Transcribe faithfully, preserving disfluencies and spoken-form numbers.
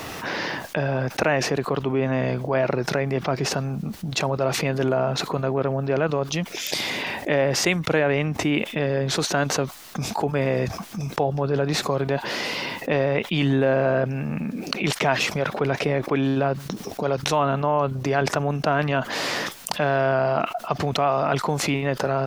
eh, tre, se ricordo bene, guerre tra India e Pakistan, diciamo dalla fine della seconda guerra mondiale ad oggi, eh, sempre aventi eh, in sostanza come pomo della discordia eh, il, il Kashmir, quella che è quella, quella zona, no, di alta montagna eh, appunto al confine tra,